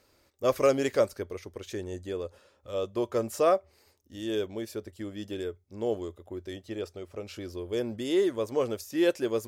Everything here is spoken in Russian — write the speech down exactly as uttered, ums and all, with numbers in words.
афроамериканское, прошу прощения, дело до конца. И мы все-таки увидели новую какую-то интересную франшизу в эн би эй, возможно, в Сиэтле,